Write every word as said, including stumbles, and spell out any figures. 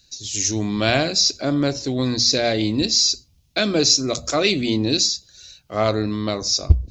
Tjumma-s ama s twensa-ines ama s leqrib-ines ɣer lmersa.